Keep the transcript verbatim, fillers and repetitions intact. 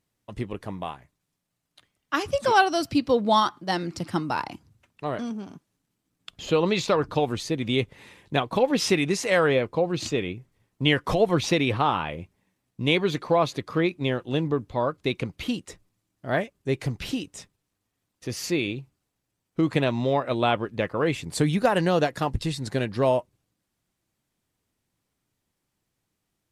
want people to come by. I think so, a lot of those people want them to come by. All right. Mm-hmm. So let me just start with Culver City. The, now, Culver City, this area of Culver City, near Culver City High, neighbors across the creek near Lindbergh Park, they compete. All right? They compete to see who can have more elaborate decorations. So you got to know that competition is going to draw